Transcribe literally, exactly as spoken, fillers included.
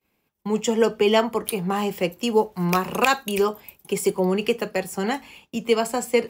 Muchos lo pelan porque es más efectivo, más rápido que se comunique esta persona y te vas a hacer